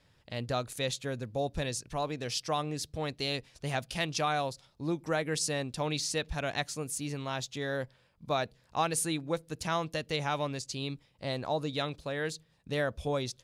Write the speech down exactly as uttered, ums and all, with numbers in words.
and Doug Fister. Their bullpen is probably their strongest point. They they have Ken Giles, Luke Gregerson, Tony Sipp had an excellent season last year. But honestly, with the talent that they have on this team and all the young players, they are poised